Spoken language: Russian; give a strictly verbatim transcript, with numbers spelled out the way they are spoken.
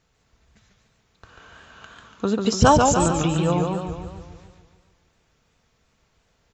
записаться на прием